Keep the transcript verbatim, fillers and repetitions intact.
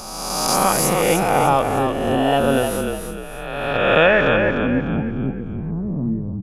out the level of